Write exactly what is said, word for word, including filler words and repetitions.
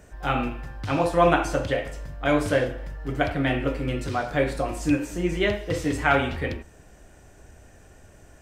Um, and whilst we're on that subject, I also would recommend looking into my post on synesthesia. This is how you can